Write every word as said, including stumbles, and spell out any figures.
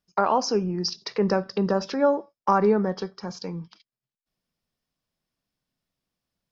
are also used to conduct industrial audiometric testing.